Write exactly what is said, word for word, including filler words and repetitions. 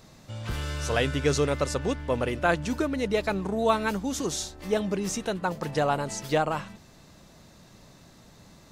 Selain tiga zona tersebut, pemerintah juga menyediakan ruangan khusus yang berisi tentang perjalanan sejarah